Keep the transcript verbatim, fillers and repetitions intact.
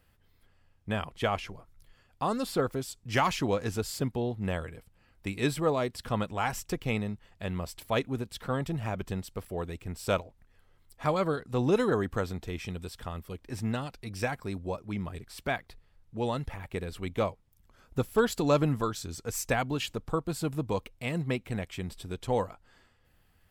Now, Joshua. On the surface, Joshua is a simple narrative. The Israelites come at last to Canaan and must fight with its current inhabitants before they can settle. However, the literary presentation of this conflict is not exactly what we might expect. We'll unpack it as we go. The first eleven verses establish the purpose of the book and make connections to the Torah.